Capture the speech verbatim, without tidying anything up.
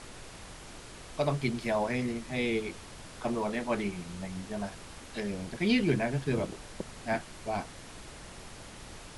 ก็ต้องกินเคียวให้ให้คำนวณให้พอดีอะไรอย่างนี้ใช่ไหมเออแต่ก็ยืดอยู่นะก็คือแบบนะว่า